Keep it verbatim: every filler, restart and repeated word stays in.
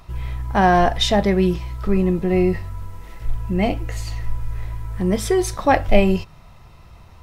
uh, shadowy green and blue mix, and this is quite a